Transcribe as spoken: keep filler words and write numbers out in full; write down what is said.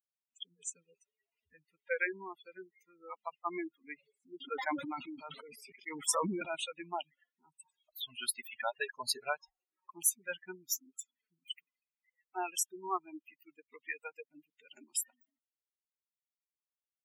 Trebuie să văd. Pentru terenul aferent apartamentului. Nu plăceam până acum, dar eu sau nu era așa de mare. Sunt justificate, considerați? Consider că nu sunt. Nu știu. Mai ales că nu avem titlu de proprietate pentru terenul ăsta.